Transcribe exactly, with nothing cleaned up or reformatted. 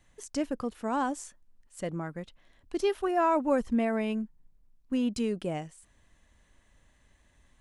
"It's difficult for us," said Margaret, "but if we are worth marrying, we do guess."